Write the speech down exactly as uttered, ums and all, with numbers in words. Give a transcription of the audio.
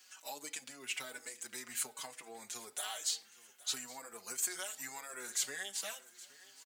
all they can do is try to make the baby feel comfortable until it dies. So you want her to live through that? You want her to experience that?